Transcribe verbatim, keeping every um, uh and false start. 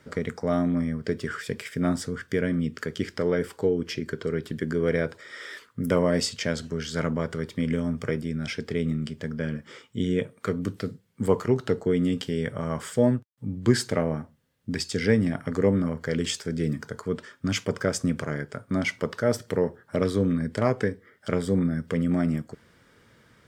рекламы, вот этих всяких финансовых пирамид, каких-то лайф-коучей, которые тебе говорят: давай сейчас будешь зарабатывать миллион, пройди наши тренинги и так далее. И как будто вокруг такой некий а, фон быстрого достижения огромного количества денег. Так вот, наш подкаст не про это. Наш подкаст про разумные траты, разумное понимание.